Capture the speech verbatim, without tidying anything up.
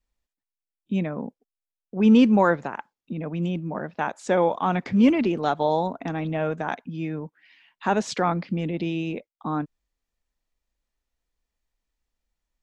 you know, we need more of that. You know, we need more of that. So on a community level, and I know that you have a strong community on